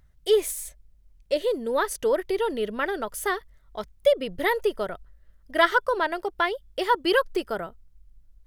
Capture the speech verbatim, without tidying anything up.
ଇସ୍, ଏହି ନୂଆ ଷ୍ଟୋର୍‌ଟିର ନିର୍ମାଣ ନକ୍ସା ଅତି ବିଭ୍ରାନ୍ତିକର। ଗ୍ରାହକମାନଙ୍କ ପାଇଁ ଏହା ବିରକ୍ତିକର।